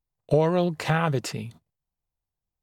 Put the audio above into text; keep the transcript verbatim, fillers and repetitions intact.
oral cavity,